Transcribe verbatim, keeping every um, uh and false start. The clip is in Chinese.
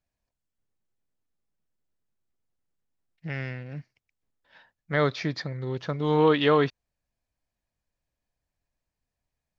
嗯，没有去成都，成都也有一